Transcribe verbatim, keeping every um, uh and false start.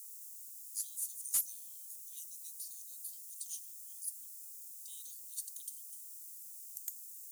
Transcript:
So verfasste er auch einige kleine grammatische Anweisungen, die jedoch nicht gedruckt wurden.